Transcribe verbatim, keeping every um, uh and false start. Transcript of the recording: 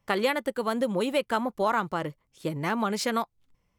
கல்யாணத்துக்கு வந்து மொய் வைக்காம போறான் பாரு, என்ன மனுஷனோ.